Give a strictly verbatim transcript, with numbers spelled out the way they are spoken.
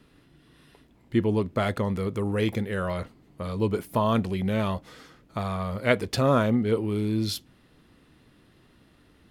People look back on the, the Reagan era uh, a little bit fondly now. Uh, at the time, it was